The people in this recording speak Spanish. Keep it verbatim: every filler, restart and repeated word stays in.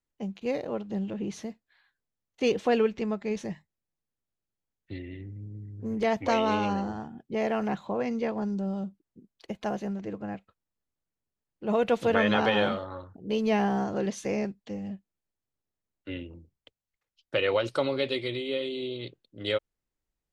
¿En qué orden los hice? Sí, fue el último que hice. Mm, Ya bueno, estaba, ya era una joven ya cuando estaba haciendo tiro con arco. Los otros fueron bueno, más pero, niña, adolescente. mm, pero igual como que te quería ir